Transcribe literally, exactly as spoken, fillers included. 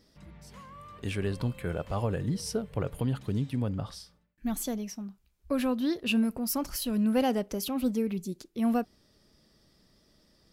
Et je laisse donc la parole à Lys pour la première chronique du mois de mars. Merci Alexandre. Aujourd'hui, je me concentre sur une nouvelle adaptation vidéoludique et on va